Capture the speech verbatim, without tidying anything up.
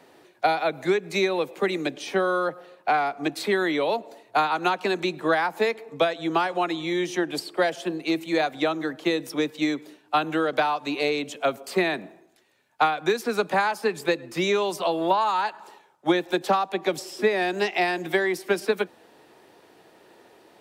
Uh, a good deal of pretty mature uh, material. Uh, I'm not going to be graphic, but you might want to use your discretion if you have younger kids with you under about the age of ten. Uh, this is a passage that deals a lot with the topic of sin, and very specific